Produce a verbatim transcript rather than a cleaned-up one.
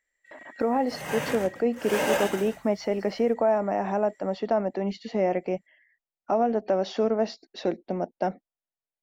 Rohelised kutsuvad kõiki Riigikogu liikmeid selga sirgu ajama ja hääletama südametunnistuse järgi, avaldatavast survest sõltumata.